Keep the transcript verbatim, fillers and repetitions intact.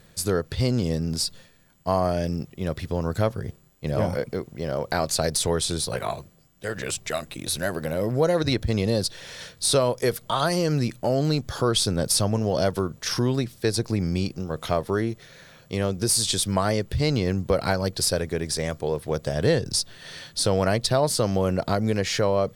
their opinions on, you know, people in recovery, you know, yeah. uh, you know, outside sources like, oh, they're just junkies. They're never going to, or whatever the opinion is. So if I am the only person that someone will ever truly physically meet in recovery, you know, this is just my opinion, but I like to set a good example of what that is. So when I tell someone I'm going to show up